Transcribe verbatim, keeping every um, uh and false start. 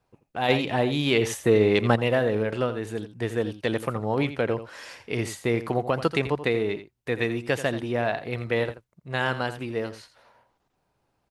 Hay, hay este, manera de verlo desde el, desde el teléfono móvil, pero este, como cuánto tiempo te, te dedicas al día en ver nada más videos.